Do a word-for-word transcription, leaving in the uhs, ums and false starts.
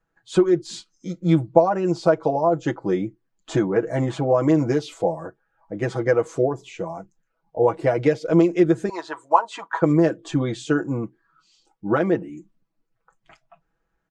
So it's, you've bought in psychologically to it, and you say, well, I'm in this far. I guess I'll get a fourth shot. Oh, okay, I guess, I mean, the thing is, if once you commit to a certain remedy,